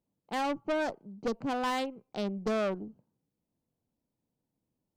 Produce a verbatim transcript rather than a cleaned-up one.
Alfred, Jacalyn and Derl.